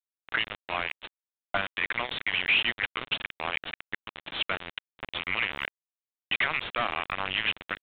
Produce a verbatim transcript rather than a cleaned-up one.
premium light, and it can also give you human boosted light if you want to spend some money on it. You can start, and I usually